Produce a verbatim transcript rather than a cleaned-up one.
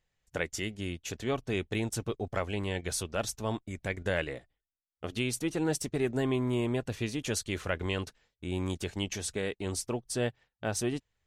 стратегии, четвертые принципы управления государством и так далее. В действительности перед нами не метафизический фрагмент и не техническая инструкция, а свидетельство